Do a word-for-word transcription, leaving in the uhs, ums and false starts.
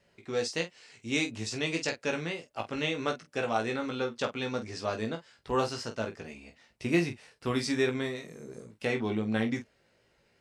Request है, ये घिसने के चक्कर में अपने मत करवा देना, मतलब चप्पलें मत घिसवा देना, थोड़ा सा सतर्क रहिए। ठीक है जी, थोड़ी सी देर में क्या ही बोलूँ, नाइन्टी